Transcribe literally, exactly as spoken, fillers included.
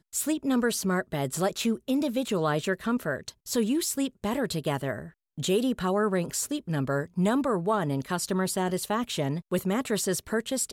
Sleep Number smart beds let you individualize your comfort, so you sleep better together. J D Power ranks Sleep Number number one in customer satisfaction with mattresses purchased